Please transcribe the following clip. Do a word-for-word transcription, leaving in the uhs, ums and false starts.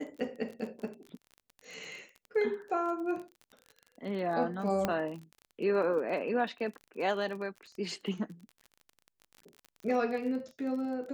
Coitada. Yeah, não sei. Eu, eu acho que é porque ela era bem persistente. Ela ganhou-te pela,